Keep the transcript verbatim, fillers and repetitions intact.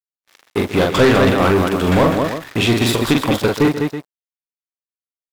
Et puis après, j'en ai parlé autour de moi, et j'ai été surpris de constater